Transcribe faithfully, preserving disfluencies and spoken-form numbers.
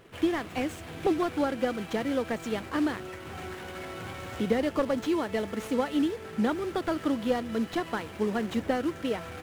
Tiran es membuat warga mencari lokasi yang aman. Tidak ada korban jiwa dalam peristiwa ini, namun total kerugian mencapai puluhan juta rupiah.